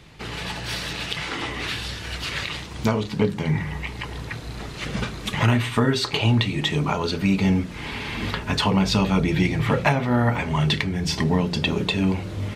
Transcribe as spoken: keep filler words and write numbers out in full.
That was the big thing. When I first came to YouTube, I was a vegan. I told myself I'd be vegan forever. I wanted to convince the world to do it too.